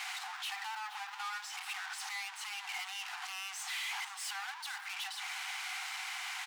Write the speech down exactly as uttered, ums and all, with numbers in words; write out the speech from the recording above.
Check out our webinars if you're experiencing any of these concerns or if you just